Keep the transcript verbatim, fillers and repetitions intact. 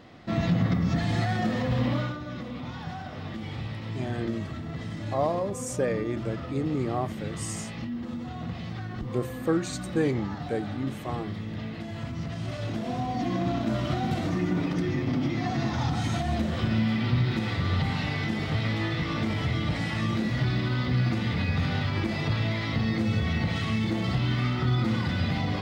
And I'll say that in the office, the first thing that you find